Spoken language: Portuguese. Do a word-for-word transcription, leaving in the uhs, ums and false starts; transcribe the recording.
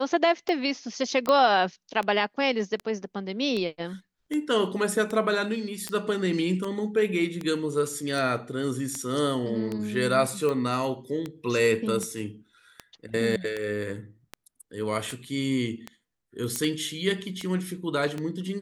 Você deve ter visto, você chegou a trabalhar com eles depois da pandemia? Então, eu comecei a trabalhar no início da pandemia, então não peguei, digamos assim, a transição Hum, geracional completa, sim, assim. sim. É, eu acho que eu sentia que tinha uma dificuldade muito de